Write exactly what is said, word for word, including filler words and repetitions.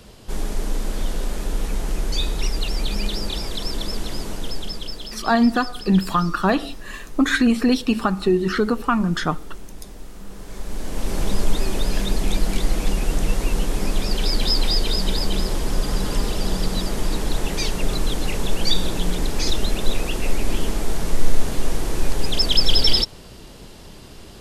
Einsatz in Frankreich und schließlich die französische Gefangenschaft.